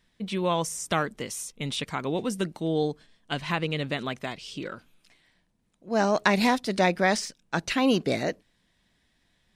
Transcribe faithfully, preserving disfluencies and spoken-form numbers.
Did you all start this in Chicago? What was the goal of having an event like that here? Well, I'd have to digress a tiny bit.